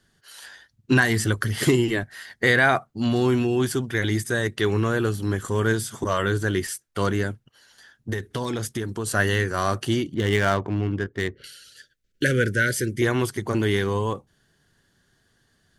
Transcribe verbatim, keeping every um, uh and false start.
Nadie se lo creía. Era muy, muy surrealista de que uno de los mejores jugadores de la historia de todos los tiempos haya llegado aquí y ha llegado como un D T. La verdad, sentíamos que cuando llegó